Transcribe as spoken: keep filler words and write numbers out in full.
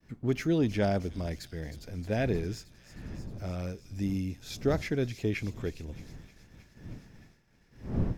which really jive with my experience, and that is uh, the structured educational curriculum.